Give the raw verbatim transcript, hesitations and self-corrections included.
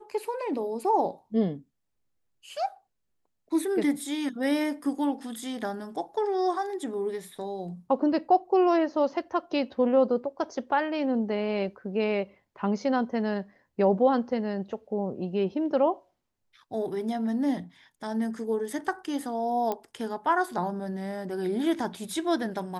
이렇게 손을 넣어서 응. 쑥 부수면 이렇게- 되지. 왜 그걸 굳이 나는 거꾸로 하는지 모르겠어. 아, 근데 거꾸로 해서 세탁기 돌려도 똑같이 빨리는데 그게 당신한테는, 여보한테는 조금 이게 힘들어? 어, 왜냐면은 나는 그거를 세탁기에서 걔가 빨아서 나오면은 내가 일일이 다 뒤집어야 된단